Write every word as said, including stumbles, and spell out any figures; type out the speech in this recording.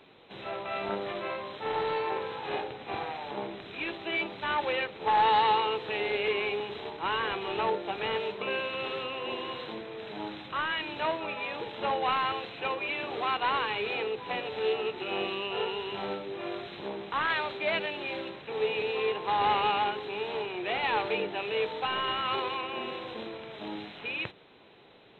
You think now we're parting, I'm lonesome and blue. I know you, so I'll show you what I intend to do. I'll get a new sweetheart, mm, they're easily found.